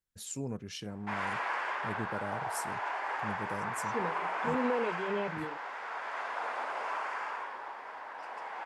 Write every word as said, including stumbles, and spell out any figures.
nessuno riuscirà mai a equipararsi come potenza. Sì, ma il pullman viene a Rio.